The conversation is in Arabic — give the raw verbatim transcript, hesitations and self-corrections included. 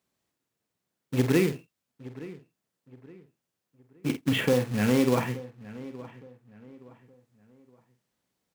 جبريل جبريل جبريل جبريل مش فاهم يعني ايه الوحي يعني ايه الوحي يعني ايه الوحي يعني ايه الوحي